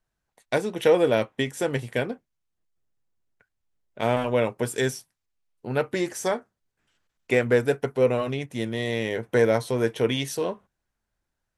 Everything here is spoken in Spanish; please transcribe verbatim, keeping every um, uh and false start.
¿Has escuchado de la pizza mexicana? Ah, bueno, pues es una pizza que en vez de pepperoni tiene pedazo de chorizo